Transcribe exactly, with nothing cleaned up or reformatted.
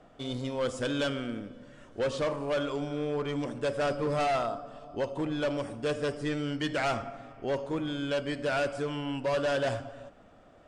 عليه وسلم وشر الأمور محدثاتها وكل محدثة بدعة وكل بدعة ضلالة